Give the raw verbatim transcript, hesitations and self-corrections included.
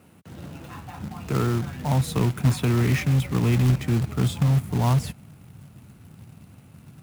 There are also considerations relating to personal philosophy.